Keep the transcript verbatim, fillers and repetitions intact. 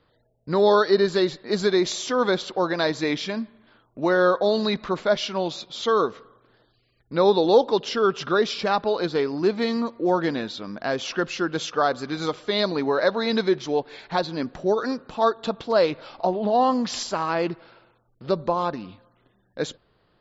Nor it is, a, is it a service organization where only professionals serve. No, the local church, Grace Chapel, is a living organism, as Scripture describes it. It is a family where every individual has an important part to play alongside the body. As